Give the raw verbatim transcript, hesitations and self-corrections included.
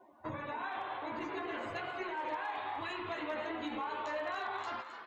तो जिसके अंदर शक्ति आ जाए वही परिवर्तन की बात करेगा।